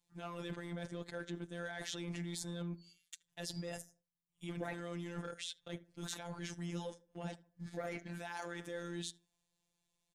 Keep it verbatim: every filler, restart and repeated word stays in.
not only are they bringing back the old character, but they're actually introducing them as myth, even right. in their own universe. Like, Luke Skywalker's real. What? Right. And that right there is